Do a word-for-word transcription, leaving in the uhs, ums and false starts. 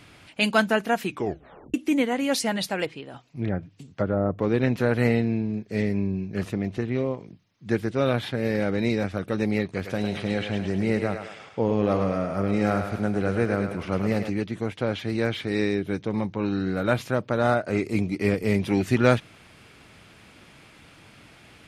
En cuanto al tráfico, ¿qué itinerarios se han establecido? Mira, para poder entrar en, en el cementerio, desde todas las eh, avenidas, Alcalde Mier, Castaña, Ingeniero Sáenz de Miera, o la avenida Fernández Larrera, o incluso la avenida Antibióticos, todas ellas se eh, retoman por la lastra para eh, eh, eh, introducirlas